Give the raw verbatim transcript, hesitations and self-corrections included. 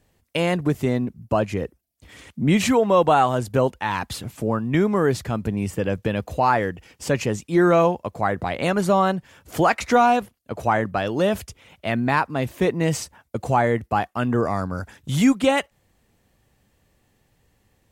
and within budget. Mutual Mobile has built apps for numerous companies that have been acquired, such as Eero, acquired by Amazon, FlexDrive, acquired by Lyft, and MapMyFitness, acquired by Under Armour. You get